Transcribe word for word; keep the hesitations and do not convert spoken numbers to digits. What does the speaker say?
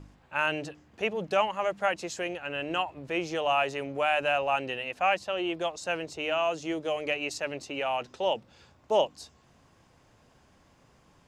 And people don't have a practice swing and are not visualising where they're landing it. If I tell you you've got seventy yards, you go and get your seventy yard club. But